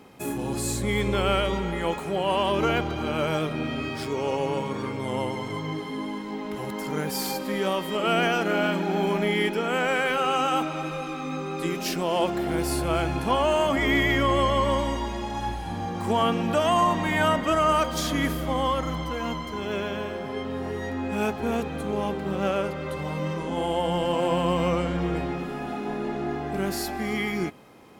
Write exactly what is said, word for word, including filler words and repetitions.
Fossi nel mio cuore per un giorno, potresti avere un'idea di ciò che sento io quando mi abbracci forte a te e petto a petto a noi respiri.